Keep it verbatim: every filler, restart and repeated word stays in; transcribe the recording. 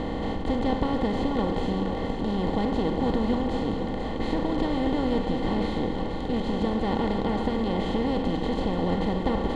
增加八个新楼梯，以缓解过度拥挤。施工将于六月底开始，预计将在二零二三年十月底之前完成大部分